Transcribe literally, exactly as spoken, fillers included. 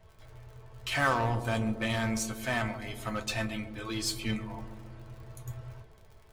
Carol then bans the family from attending Billy's funeral.